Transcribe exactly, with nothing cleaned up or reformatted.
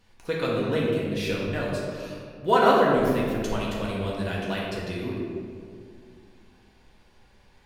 Click on the link in the show notes. One other new thing for twenty twenty-one that I'd like to do